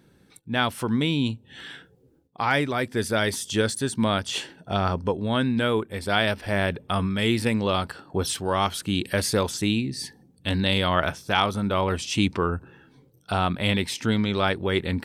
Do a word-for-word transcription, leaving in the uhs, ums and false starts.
Now, for me, I like this ice just as much, uh, but one note is I have had amazing luck with Swarovski S L Cs, and they are one thousand dollars cheaper um, and extremely lightweight and